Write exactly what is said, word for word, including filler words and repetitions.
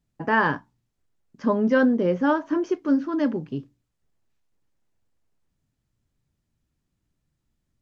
나 정전돼서 삼십 분 손해보기.